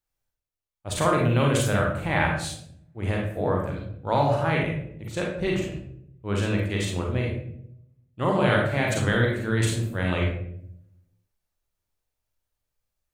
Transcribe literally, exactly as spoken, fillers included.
I was starting to notice that our cats, we had four of them, were all hiding, except Pigeon, who was in the kitchen with me. Normally our cats are very curious and friendly,